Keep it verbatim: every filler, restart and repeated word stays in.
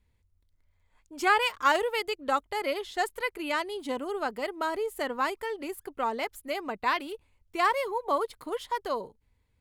જ્યારે આયુર્વેદિક ડૉક્ટરે શસ્ત્રક્રિયાની જરૂર વગર મારી સર્વાઇકલ ડિસ્ક પ્રોલેપ્સને મટાડી ત્યારે હું બહુ જ ખુશ હતો.